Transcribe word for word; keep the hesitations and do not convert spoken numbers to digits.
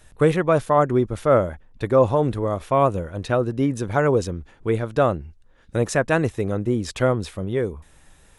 Greater by far do we prefer to go home to our father and tell the deeds of heroism we have done than accept anything on these terms from you.